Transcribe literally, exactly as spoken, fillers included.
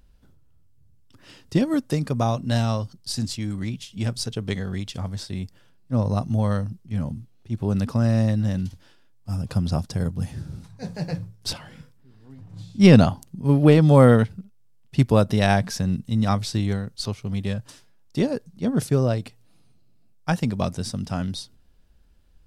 Do you ever think about now, since you reach, you have such a bigger reach, obviously, you know, a lot more, you know, people in the clan, and wow, that comes off terribly. Sorry. You know, way more people at the Axe, and, and obviously your social media. Do you, do you ever feel like, I think about this sometimes,